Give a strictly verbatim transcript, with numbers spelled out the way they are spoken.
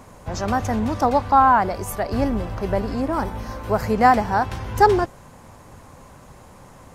هجمات متوقعة على إسرائيل من قبل إيران، وخلالها تمت